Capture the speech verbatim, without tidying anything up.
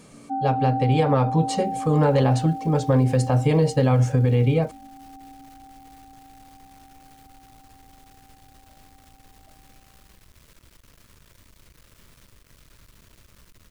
La platería mapuche fue una de las últimas manifestaciones de la orfebrería.